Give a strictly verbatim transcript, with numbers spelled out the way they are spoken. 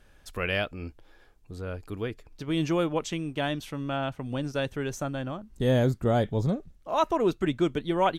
spread out, and it was a good week. Did we enjoy watching games from uh, from Wednesday through to Sunday night? Yeah, it was great, wasn't it? I thought it was pretty good, but you're right.